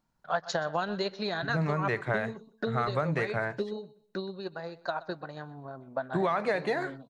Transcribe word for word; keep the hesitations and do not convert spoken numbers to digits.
अच्छा, वन देख लिया ना, तो वन आप देखा टू, है। टू हाँ देखो वन भाई, देखा है। टू। टू भी भाई काफी बढ़िया बना तू आ है गया क्या?